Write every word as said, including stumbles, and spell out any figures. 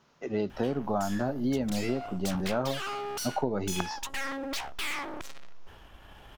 Leta y'u Rwanda yiyemeje kugenderaho no kubahiriza